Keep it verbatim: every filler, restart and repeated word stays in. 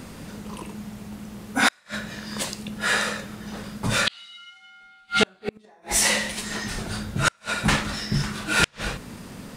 Jumping jacks.